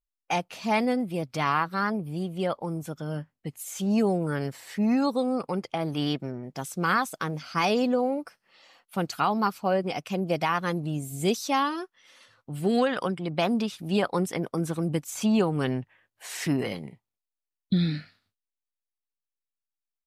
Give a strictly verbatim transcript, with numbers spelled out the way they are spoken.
erkennen wir daran, wie wir unsere Beziehungen führen und erleben. Das Maß an Heilung von Traumafolgen erkennen wir daran, wie sicher, wohl und lebendig wir uns in unseren Beziehungen fühlen. Mhm.